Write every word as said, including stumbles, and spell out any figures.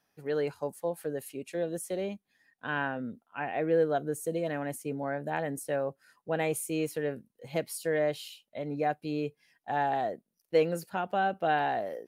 really hopeful for the future of the city. Um, I, I really love the city and I want to see more of that. And so when I see sort of hipsterish and yuppie uh, things pop up, uh,